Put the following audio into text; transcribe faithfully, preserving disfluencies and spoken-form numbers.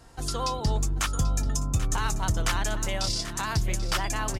So I popped a lot of pills. I treat you like I will.